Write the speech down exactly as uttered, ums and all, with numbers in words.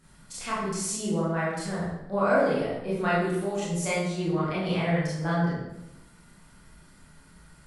Just happy to see you on my return, or earlier, if my good fortune sends you on any errand to London.